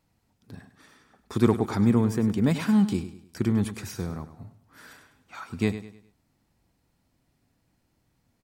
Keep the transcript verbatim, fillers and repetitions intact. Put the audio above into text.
네. 부드럽고 감미로운 쌤김의 향기 들으면 좋겠어요 라고. 야, 이게